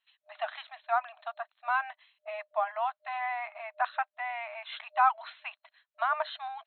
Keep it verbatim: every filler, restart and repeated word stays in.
בתרחיש מסוים למצוא את עצמן פועלות תחת שליטה רוסית. מה המשמעות